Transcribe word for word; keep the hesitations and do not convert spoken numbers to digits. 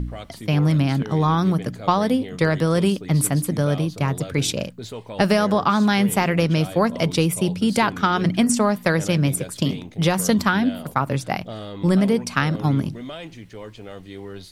A family man, along with the quality, durability, and sensibility dads appreciate. Available online Saturday, May fourth at j c p dot com and in-store Thursday, May sixteenth. Just in time for Father's Day. Limited time only. Remind you, George, and our viewers,